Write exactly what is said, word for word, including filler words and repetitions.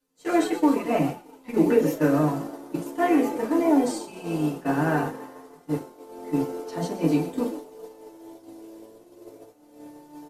시월 십오일에 되게 오래됐어요. 이 스타일리스트 한혜연 씨가 이제 그 자신의 이제 유튜브